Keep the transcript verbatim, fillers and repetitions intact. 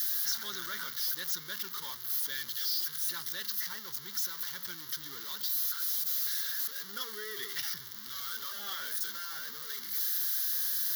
For the record, that's a metalcore band. Does that kind of mix-up happen to you a lot? Not really. no, not no, often. No, not really.